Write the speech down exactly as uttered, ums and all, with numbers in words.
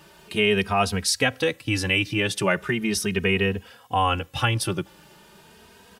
aka the Cosmic Skeptic. He's an atheist who I previously debated on Pints with a